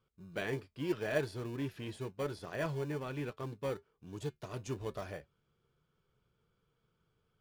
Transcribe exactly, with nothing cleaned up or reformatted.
Bank کی غیر ضروری فیسوں پر ضائع ہونے والی رقم پر مجھے تعجب ہوتا ہے۔